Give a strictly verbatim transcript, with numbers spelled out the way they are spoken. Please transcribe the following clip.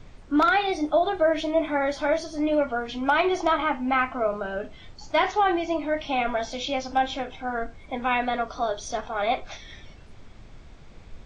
Mine is an older version than hers. Hers is a newer version. Mine does not have macro mode. So that's why I'm using her camera, so she has a bunch of her environmental club stuff on it.